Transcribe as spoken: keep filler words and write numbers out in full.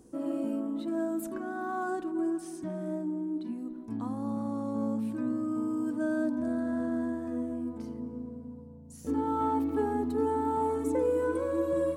Angels God will send you all through the night. Soft but drowsy